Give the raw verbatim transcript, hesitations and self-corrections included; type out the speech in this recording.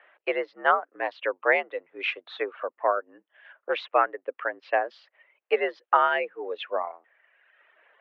"It is not Master Brandon who should sue for pardon," responded the princess. "It is I who was wrong."